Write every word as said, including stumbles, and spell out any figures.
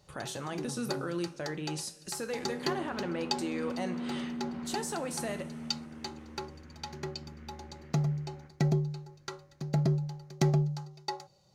depression. Like, this is the early thirties. So they're, they're kind of having to make do. And Chess always said,